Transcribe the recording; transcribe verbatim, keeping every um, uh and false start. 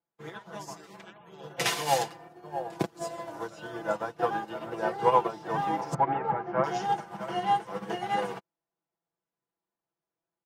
Voici la vainqueur des éliminatoires, vainqueur du premier passage.